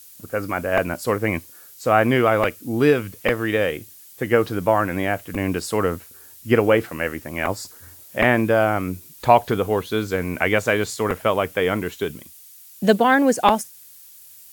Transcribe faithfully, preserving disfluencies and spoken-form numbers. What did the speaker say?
because of my dad and that sort of thing. And so I knew I like lived every day to go to the barn in the afternoon to sort of get away from everything else and um, talk to the horses. And I guess I just sort of felt like they understood me. The barn was also